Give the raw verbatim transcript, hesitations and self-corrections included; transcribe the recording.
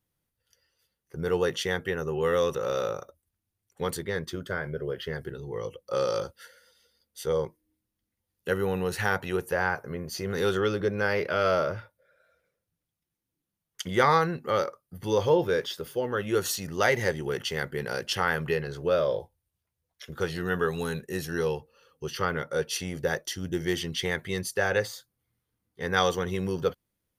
the middleweight champion of the world. Uh, once again, two-time middleweight champion of the world. Uh, so everyone was happy with that. I mean, it seemed like it was a really good night. Uh, Jan uh, Blachowicz, the former U F C light heavyweight champion, uh, chimed in as well, because you remember when Israel was trying to achieve that two-division champion status, and that was when he moved up